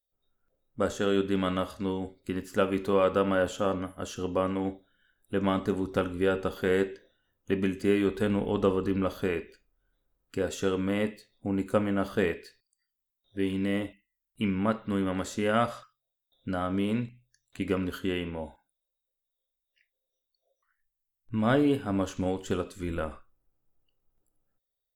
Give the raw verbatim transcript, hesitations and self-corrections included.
באשר יודעים אנחנו כי נצלב איתו האדם הישן אשר בנו למען תבוטל גביית החטא, לבלתי היותנו עוד עבדים לחטא. כי אשר מת הוא ניקה מן החטא. והנה אם מתנו עם המשיח נאמין כי גם נחיה עמו. מהי המשמעות של הטבילה?